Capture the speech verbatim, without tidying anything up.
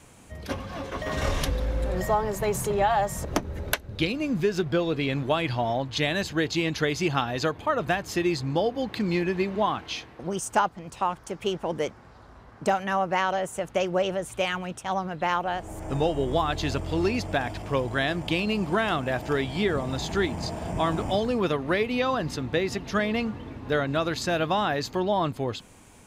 As long as they see us. Gaining visibility in Whitehall, Janice Ritchie and Tracy Hayes are part of that city's mobile community watch. We stop and talk to people that don't know about us. If they wave us down, we tell them about us. The Mobile Watch is a police-backed program gaining ground after a year on the streets. Armed only with a radio and some basic training, they're another set of eyes for law enforcement.